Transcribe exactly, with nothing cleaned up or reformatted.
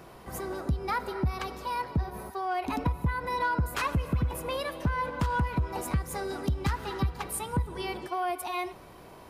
Absolutely nothing that I can't afford, and I found that almost everything is made of cardboard. And there's absolutely nothing I can't sing with weird chords, and